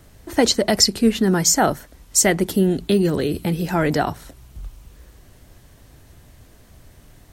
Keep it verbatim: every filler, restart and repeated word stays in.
"I'll fetch the executioner myself," said the king eagerly, and he hurried off.